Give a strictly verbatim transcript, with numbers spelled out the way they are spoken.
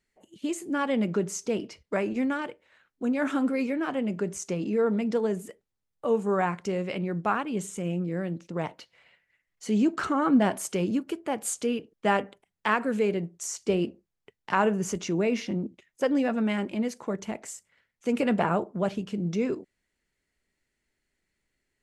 he's not in a good state, right? You're not, when you're hungry, you're not in a good state. Your amygdala is overactive and your body is saying you're in threat. So you calm that state, you get that state, that aggravated state out of the situation. Suddenly you have a man in his cortex thinking about what he can do.